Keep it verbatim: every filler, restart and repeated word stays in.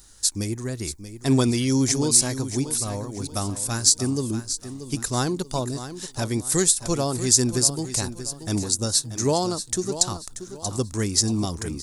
made ready. And when the usual sack of wheat flour was bound fast in the loop, he climbed upon it, having first put on his invisible cap, and was thus drawn up to the top of the brazen mountain.